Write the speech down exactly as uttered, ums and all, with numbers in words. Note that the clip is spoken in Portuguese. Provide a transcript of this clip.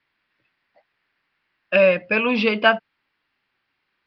É, pelo jeito, a-